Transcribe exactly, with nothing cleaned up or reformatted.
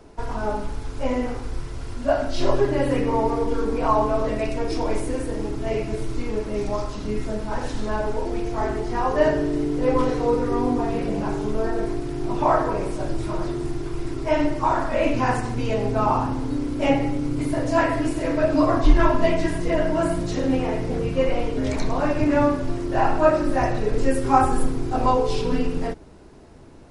Um, and the children, as they grow older, we all know they make their choices and they just do what they want to do sometimes, no matter what we try to tell them. They want to go their own way and they have to learn the hard way sometimes. And our faith has to be in God. And sometimes we say, but Lord, you know, they just didn't listen to me, and we get angry. Well, you know, that what does that do? It just causes emotionally